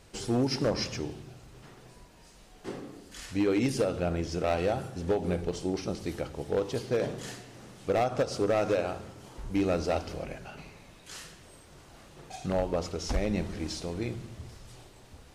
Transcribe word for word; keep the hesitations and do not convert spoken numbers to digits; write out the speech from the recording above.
poslušnošću bio izagran iz raja zbog neposlušnosti, kako hoćete, vrata su rada bila zatvorena. No vaskrsenjem Hristovim